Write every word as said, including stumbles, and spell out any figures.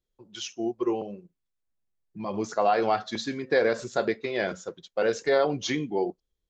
descubro um, uma música lá e um artista e me interessa em saber quem é, sabe? Parece que é um jingle